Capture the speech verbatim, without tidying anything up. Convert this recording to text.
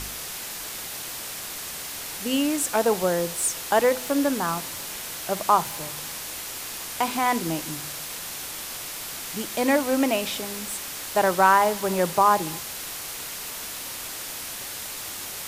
These are the words uttered from the mouth of Offred, a handmaiden. The inner ruminations that arrive when your body